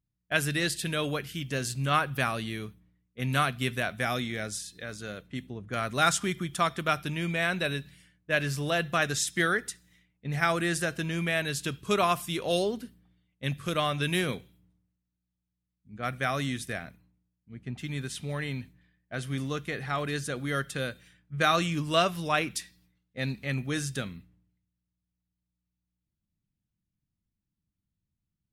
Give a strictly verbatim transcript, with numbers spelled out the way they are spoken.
as it is to know what he does not value and not give that value as, as a people of God. Last week we talked about the new man that is, that is led by the Spirit, and how it is that the new man is to put off the old and put on the new. And God values that. We continue this morning as we look at how it is that we are to value love, light, and, and wisdom.